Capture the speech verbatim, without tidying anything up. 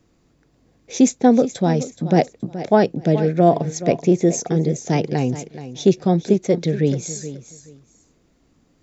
She stumbled twice, but buoyed by the roar of spectators on the sidelines, she completed the race.